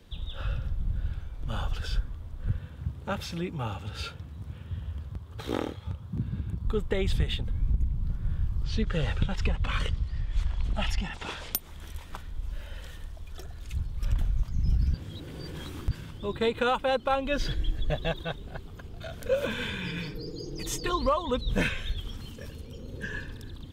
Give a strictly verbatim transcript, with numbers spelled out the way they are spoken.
Marvellous. Absolute marvellous. Good day's fishing. Superb. Let's get it back. Let's get it back. Okay, carp head bangers. It's still rolling.